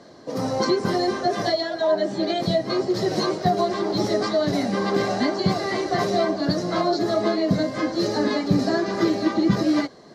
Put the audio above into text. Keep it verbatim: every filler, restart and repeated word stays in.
Численность постоянного населения тысяча триста восемьдесят человек. На территории поселка расположено более двадцати организаций и предприятий.